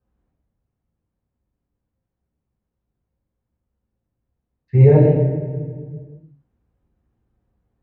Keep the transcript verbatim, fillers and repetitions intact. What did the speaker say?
Sí, dale.